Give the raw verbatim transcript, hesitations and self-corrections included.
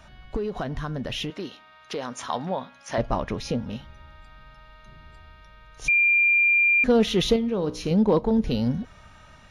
归还他们的失地，这样曹沫才保住性命。科是深入秦国宫廷，